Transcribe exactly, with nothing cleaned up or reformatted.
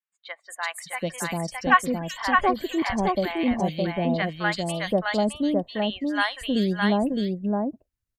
Just as I expected, perfectly perfect in every way, just like me, just like me, please like, please like,